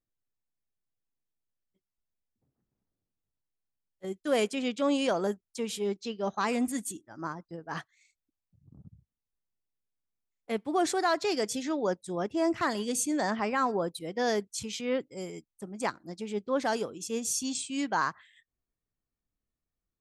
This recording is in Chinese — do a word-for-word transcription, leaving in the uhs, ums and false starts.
呃，对，就是终于有了，就是这个华人自己的嘛，对吧？哎，不过说到这个，其实我昨天看了一个新闻，还让我觉得其实呃，怎么讲呢，就是多少有一些唏嘘吧。